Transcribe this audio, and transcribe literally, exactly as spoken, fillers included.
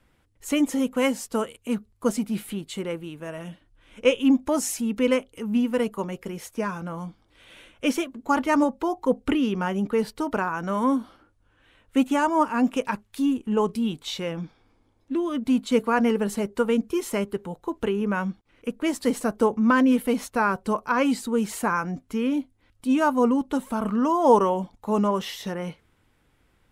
Senza di questo è così difficile vivere. È impossibile vivere come cristiano. E se guardiamo poco prima in questo brano, vediamo anche a chi lo dice. Lui dice qua nel versetto ventisette, poco prima, e questo è stato manifestato ai suoi santi, Dio ha voluto far loro conoscere